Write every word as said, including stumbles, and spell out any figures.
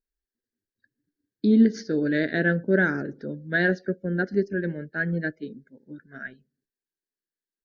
Il sole era ancora alto, ma era sprofondato dietro le montagne da tempo, ormai.